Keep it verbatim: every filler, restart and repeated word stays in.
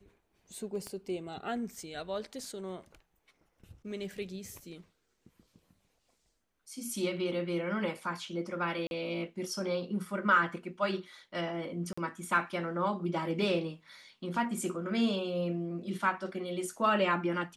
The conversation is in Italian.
su questo tema, anzi, a volte sono menefreghisti. Sì, sì, è vero, è vero, non è facile trovare persone informate che poi, eh, insomma, ti sappiano, no, guidare bene. Infatti, secondo me, mh, il fatto che nelle scuole abbiano